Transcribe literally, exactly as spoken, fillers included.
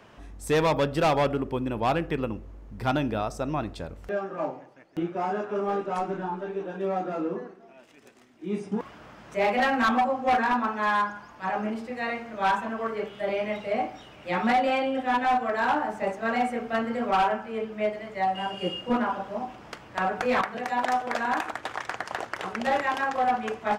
సేవా వజ్ర అవార్డులు పొందిన వాలంటీర్లను ఘనంగా సన్మానించారు. ఈ కార్యక్రమానికి హాజరైన అందరికీ ధన్యవాదాలు. ఈ జగన్ నమ్మకం కూడా మన మన మినిస్టర్ గారి వాసన కూడా చెప్తారు ఏంటంటే ఎమ్మెల్యేల కన్నా కూడా సచివాలయ సిబ్బందిని వాలంటీర్ల మీదనే జగనానికి ఎక్కువ నమ్మకం. కాబట్టి అందరికన్నా కూడా అందరికన్నా కూడా మీకు